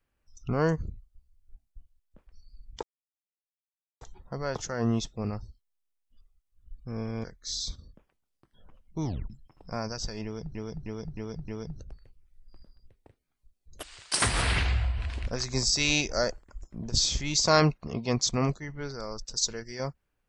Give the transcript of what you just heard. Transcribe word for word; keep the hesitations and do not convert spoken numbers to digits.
No? How about I try a new spawner? Uh, X. Ooh. Ah, that's how you do it, do it, do it, do it, do it. As you can see, I this freeze time against normal creepers, I'll test it over here.